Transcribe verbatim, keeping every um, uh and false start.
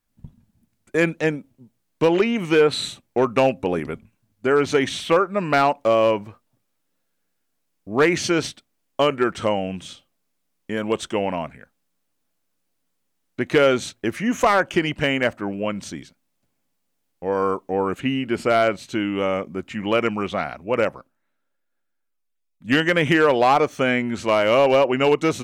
and and believe this or don't believe it, there is a certain amount of racist undertones in what's going on here. Because if you fire Kenny Payne after one season, or or if he decides to uh, that you let him resign, whatever, you're going to hear a lot of things like, oh, well, we know what this